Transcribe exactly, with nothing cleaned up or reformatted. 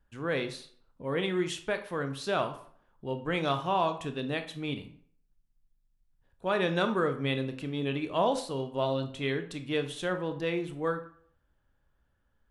race, or any respect for himself, will bring a hog to the next meeting. Quite a number of men in the community also volunteered to give several days' work